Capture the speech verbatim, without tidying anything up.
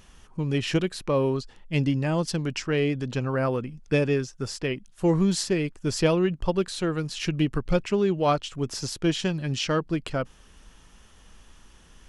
whom they should expose and denounce and betray the generality, that is, the state, for whose sake the salaried public servants should be perpetually watched with suspicion and sharply kept.